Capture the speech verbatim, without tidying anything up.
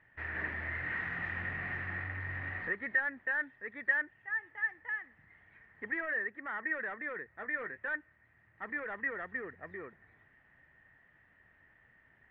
Ricky, turn, turn, Ricky, turn. Turn, turn, turn. இப்படி ஓடு, ரிக்கிமா, அப்படி ஓடு, அப்படி ஓடு, அப்படி ஓடு, turn. அப்படி ஓடு, அப்படி ஓடு, அப்படி ஓடு, அப்படி ஓடு.